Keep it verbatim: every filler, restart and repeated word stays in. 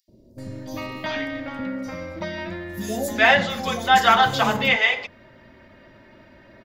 fans उनको इतना ज्यादा चाहते हैं कि